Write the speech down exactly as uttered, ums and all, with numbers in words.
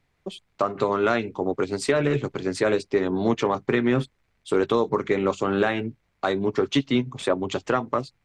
tanto online como presenciales. Los presenciales tienen mucho más premios, sobre todo porque en los online hay mucho cheating, o sea, muchas trampas.